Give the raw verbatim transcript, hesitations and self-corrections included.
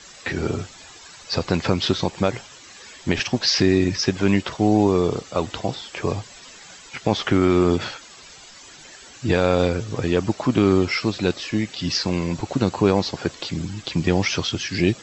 que certaines femmes se sentent mal. Mais je trouve que c'est c'est devenu trop euh, à outrance, tu vois. Je pense que il y a ouais, il y a beaucoup de choses là-dessus qui sont beaucoup d'incohérences en fait qui, m- qui me dérangent sur ce sujet.